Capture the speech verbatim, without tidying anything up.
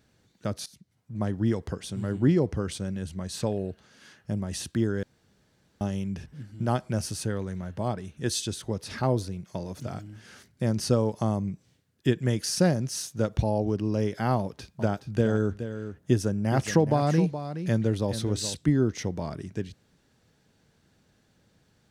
That's my real person. Mm-hmm. My real person is my soul and my spirit, mind, mm-hmm. not necessarily my body. It's just what's housing all of that. Mm-hmm. And so um, it makes sense that Paul would lay out that there, there is a natural, is a natural body, body and there's also and there's a spiritual body that he